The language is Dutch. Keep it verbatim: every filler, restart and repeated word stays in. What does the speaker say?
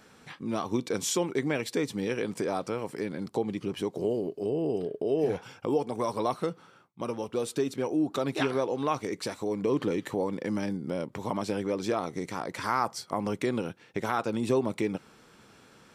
Nou goed, en soms, ik merk steeds meer in het theater of in, in comedyclubs ook, oh, oh, oh. Ja. Er wordt nog wel gelachen, maar er wordt wel steeds meer, oeh, kan ik hier ja. wel om lachen? Ik zeg gewoon doodleuk, gewoon in mijn uh, programma zeg ik wel eens, ja, ik, ik haat andere kinderen. Ik haat er niet zomaar kinderen.